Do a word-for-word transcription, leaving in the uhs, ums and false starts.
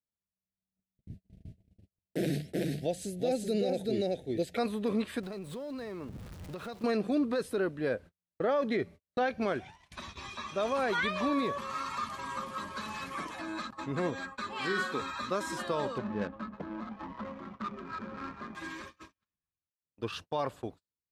Was ist das denn nахуй? Das kannst du doch nicht für deinen Sohn nehmen. Da hat mein Hund bessere, bля. Rowdy, zeig mal. Давай, gib Gummi. Ну, siehst du, das ist Auto, bля. Du Sparfuchs.